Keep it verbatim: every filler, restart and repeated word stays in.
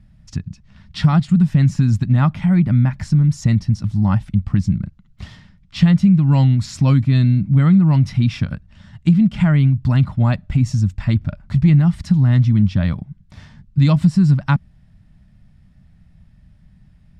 charged with offences that now carried a maximum sentence of life imprisonment. Chanting the wrong slogan, wearing the wrong t-shirt, even carrying blank white pieces of paper could be enough to land you in jail. The officers of